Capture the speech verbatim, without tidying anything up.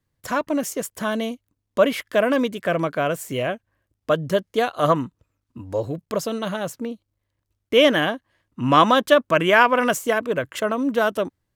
उत्थापनस्य स्थाने परिष्करणमिति कर्मकारस्य पद्धत्या अहं बहु प्रसन्नः अस्मि, तेन मम च पर्यावरणस्यापि रक्षणं जातम्।